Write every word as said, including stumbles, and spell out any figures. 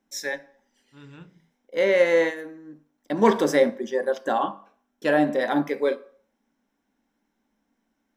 Mm-hmm. è, è molto semplice in realtà, chiaramente anche quel